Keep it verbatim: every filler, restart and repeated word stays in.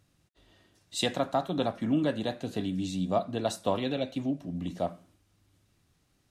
Si è trattato della più lunga diretta televisiva della storia della tivù pubblica.